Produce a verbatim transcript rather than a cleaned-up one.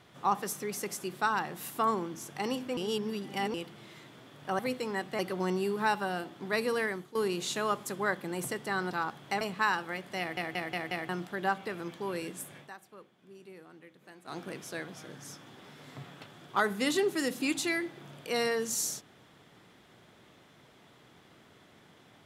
Office three sixty-five, phones, anything you need, everything that they, like when you have a regular employee show up to work and they sit down at the top, they have right there, there, there, there, there, and productive employees. That's what we do under Defense Enclave Services. Our vision for the future is